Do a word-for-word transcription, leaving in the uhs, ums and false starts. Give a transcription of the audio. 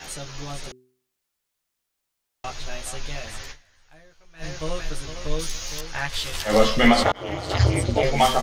So I'm going to Dark Knights again. I recommend both because both action.